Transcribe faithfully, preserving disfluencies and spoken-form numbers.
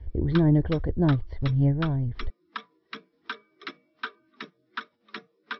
It was nine o'clock at night when he arrived.